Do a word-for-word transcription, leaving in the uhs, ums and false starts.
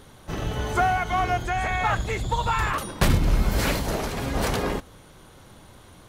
Feu à volonté! C'est parti, je bombarde!